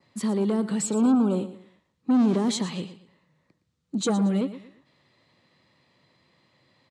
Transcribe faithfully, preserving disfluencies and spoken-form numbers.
झालेल्या घसरणीमुळे मी निराश आहे, ज्यामुळे